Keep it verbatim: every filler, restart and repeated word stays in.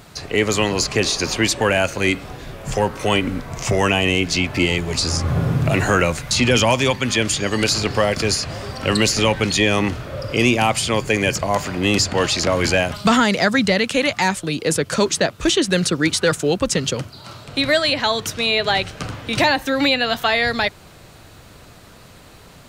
Ava's one of those kids. She's a three-sport athlete, four point four nine eight G P A, which is unheard of. She does all the open gym. She never misses a practice, never misses open gym. Any optional thing that's offered in any sport, she's always at. Behind every dedicated athlete is a coach that pushes them to reach their full potential. He really helped me. Like, he kind of threw me into the fire. My